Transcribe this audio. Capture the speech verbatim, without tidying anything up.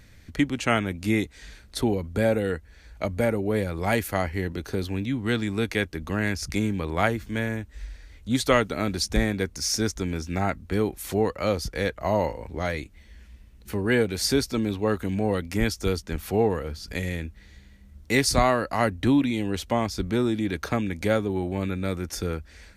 People trying to get to a better a better way of life out here, because when you really look at the grand scheme of life, man, you start to understand that the system is not built for us at all. Like, for real, the system is working more against us than for us. And it's our, our duty and responsibility to come together with one another to